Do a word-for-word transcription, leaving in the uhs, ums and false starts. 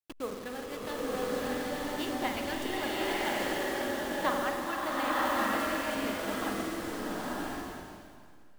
ഗോത്രവർഗ്ഗക്കാർ ഈ കരകൗശല വസ്തുക്കൾ കാണുമ്പോൾ തന്നെ